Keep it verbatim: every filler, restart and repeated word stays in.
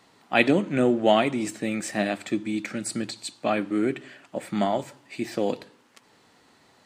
I don't know why these things have to be transmitted by word of mouth, he thought.